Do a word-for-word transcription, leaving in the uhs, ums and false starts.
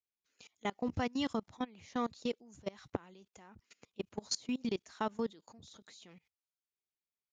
La compagnie reprend les chantiers ouverts par l'État et poursuit les travaux de construction.